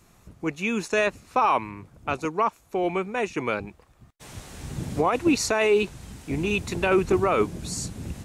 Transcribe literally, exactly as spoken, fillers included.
would use their thumb as a rough form of measurement. Why do we say you need to know the ropes?